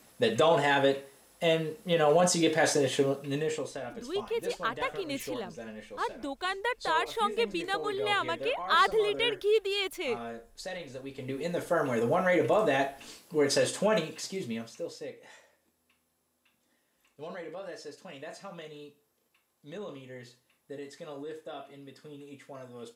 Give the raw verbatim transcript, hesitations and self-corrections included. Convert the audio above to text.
that don't have it. And you know, once you get past the initial, the initial setup, it's fine. This one definitely shortens that initial setup. আর দোকানদার তার সঙ্গে বিনামূল্যে আমাকে আধ litre ঘি দিয়েছে. Settings that we can do in the firmware. The one right above that, where it says twenty. Excuse me, I'm still sick. The one right above that says twenty. That's how many millimeters that it's going to lift up in between each one of those